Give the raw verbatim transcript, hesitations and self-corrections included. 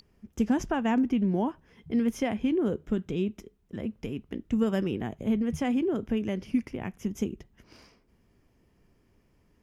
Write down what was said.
Det kan også bare være med din mor. Invitere hende ud på date. Eller ikke date, men du ved, hvad jeg mener. Invitere hende ud på en eller anden hyggelig aktivitet.